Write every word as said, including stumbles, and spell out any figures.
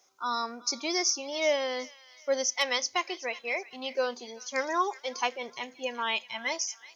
Um, to do this, you need to, for this M S package right here, you need to go into the terminal and type in npmi ms